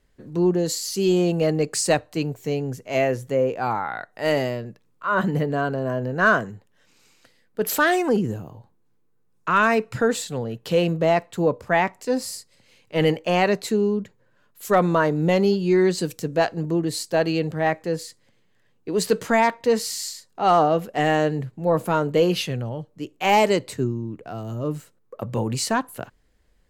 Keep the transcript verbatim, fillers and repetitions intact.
Buddhists seeing and accepting things as they are, and on and on and on and on. But finally, though, I personally came back to a practice and an attitude from my many years of Tibetan Buddhist study and practice. It was the practice of, and more foundational, the attitude of a bodhisattva.